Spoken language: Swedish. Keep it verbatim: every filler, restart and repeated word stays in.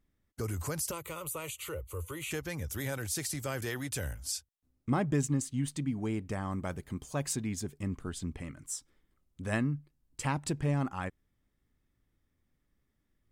Go to quince.com slash trip for free shipping and three sixty-five day returns. My business used to be weighed down by the complexities of in-person payments. Then, Tap to Pay on iPhone.